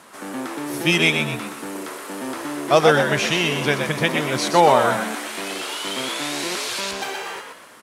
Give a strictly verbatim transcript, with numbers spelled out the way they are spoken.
feeding other machines and continuing to score.